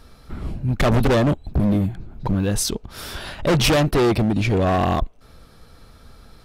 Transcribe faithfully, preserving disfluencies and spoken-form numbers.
un capotreno, quindi come adesso, e gente che mi diceva